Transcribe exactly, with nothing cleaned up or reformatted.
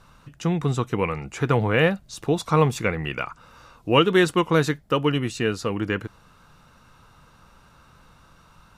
집중 분석해보는 최동호의 스포츠 칼럼 시간입니다. 월드 베이스볼 클래식 더블유비씨에서 우리 대표